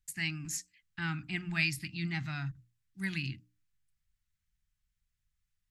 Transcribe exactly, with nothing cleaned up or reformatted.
things um, in ways that you never really